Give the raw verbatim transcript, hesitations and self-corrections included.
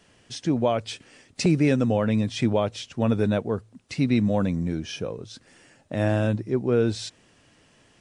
to watch T V in the morning, and she watched one of the network T V morning news shows. And it was